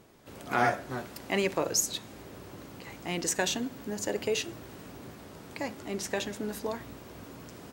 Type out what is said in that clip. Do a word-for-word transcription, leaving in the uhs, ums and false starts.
Aye. Aye. Any opposed? Okay. Any discussion on this dedication? Okay. Any discussion from the floor?